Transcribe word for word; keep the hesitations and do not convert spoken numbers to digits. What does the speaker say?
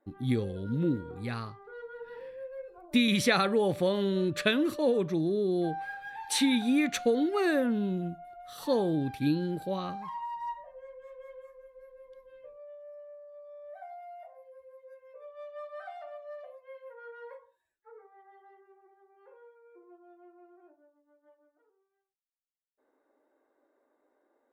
有木鸦。地下若逢陈后主，岂宜重问后庭花。